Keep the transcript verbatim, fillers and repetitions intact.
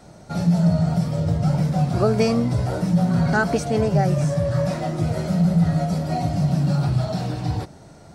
Golden Happy Lily guys.